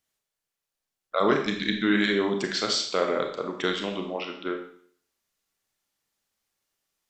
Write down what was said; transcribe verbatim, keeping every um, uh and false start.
Ah ouais, et, et de- et au Texas, t'as la- t'as l'occasion de manger de...